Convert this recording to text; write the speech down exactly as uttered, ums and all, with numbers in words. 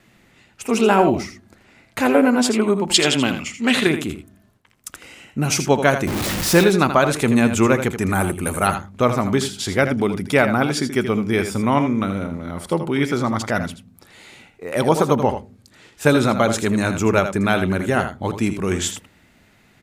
Στους λαούς. Καλό είναι να είσαι λίγο υποψιασμένος. Μέχρι εκεί. Να σου πω κάτι. Θέλεις να πάρεις και μια τζούρα και από την άλλη πλευρά? Τώρα θα μου πεις σιγά την πολιτική ανάλυση και των διεθνών, αυτό που ήθελες να μας κάνεις. Εγώ θα το πω. Θέλεις να πάρεις και μια τζούρα από την άλλη μεριά? Ότι η προϊστορία